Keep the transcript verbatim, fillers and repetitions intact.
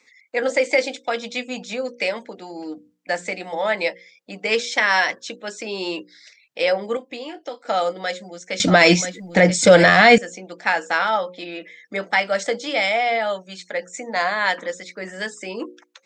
Eu não sei se a gente pode dividir o tempo do, da cerimônia e deixar, tipo assim, é, um grupinho tocando umas músicas mais umas tradicionais, assim, do casal, que meu pai gosta de Elvis, Frank Sinatra, essas coisas assim.